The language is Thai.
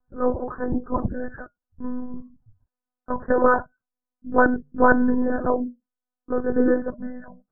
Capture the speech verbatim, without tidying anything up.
เราเอาแค่นี้ก่อนก็ได้ครับอืมเอาแค่ว่าวันวันนึงเราเราจะได้เล่นกับแม่เรา